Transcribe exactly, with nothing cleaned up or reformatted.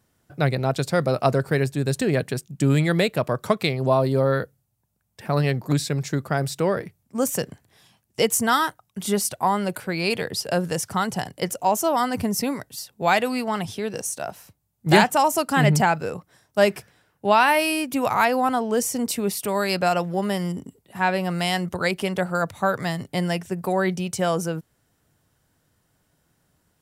Now, again, not just her, but other creators do this too. You're just doing your makeup or cooking while you're telling a gruesome true crime story. Listen, it's not just on the creators of this content. It's also on the consumers. Why do we want to hear this stuff? That's yeah. also kind of mm-hmm. taboo. Like, why do I want to listen to a story about a woman having a man break into her apartment and like the gory details of